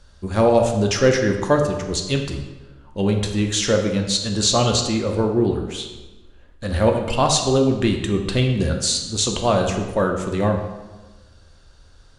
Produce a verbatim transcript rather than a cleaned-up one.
knew how often the treasury of Carthage was empty, owing to the extravagance and dishonesty of her rulers, and how impossible it would be to obtain thence the supplies required for the army.